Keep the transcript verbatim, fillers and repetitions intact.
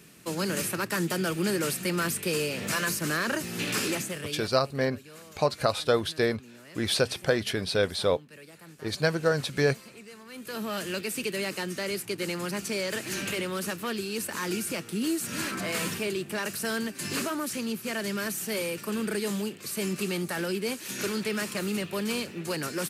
Bueno, le estaba cantando algunos de los temas que van a sonar. Ella se reía. As admin, podcast hosting, we've set a Patreon service up. It's never going to be a... Lo que sí que te voy a cantar es que tenemos a Cher, tenemos a Police, Alicia Keys, eh, Kelly Clarkson, y vamos a iniciar además eh, con un rollo muy sentimentaloide, con un tema que a mí me pone, bueno, los